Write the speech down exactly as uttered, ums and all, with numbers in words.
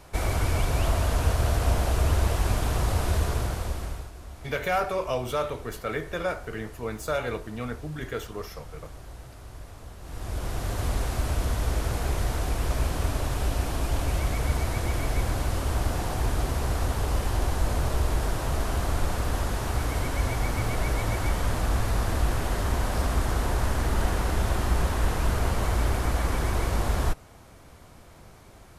Il sindacato ha usato questa lettera per influenzare l'opinione pubblica sullo sciopero.